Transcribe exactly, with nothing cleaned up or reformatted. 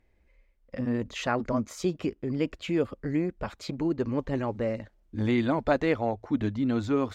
Euh, Charles Dantzig, une lecture lue par Thibaut de Montalembert. Les lampadaires en cou de dinosaures